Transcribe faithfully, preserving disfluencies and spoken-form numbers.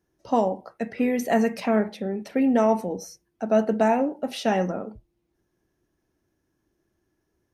Polk appears as a character in three novels about the Battle of Shiloh.